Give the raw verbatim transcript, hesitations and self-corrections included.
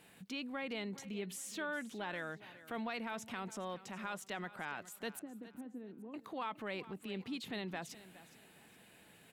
dig right into the absurd letter from White House counsel to House Democrats that said the president won't cooperate with the impeachment investigation.